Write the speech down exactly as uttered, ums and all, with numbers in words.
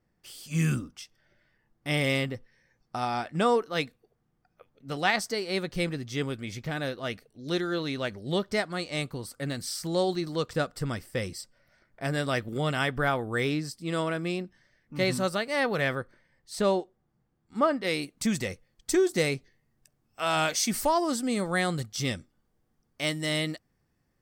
huge. And uh, no, like the last day Ava came to the gym with me, she kind of like literally like looked at my ankles and then slowly looked up to my face. And then like one eyebrow raised, you know what I mean? Okay, mm-hmm. So I was like, eh, whatever. So Monday, Tuesday, Tuesday, uh, she follows me around the gym. And then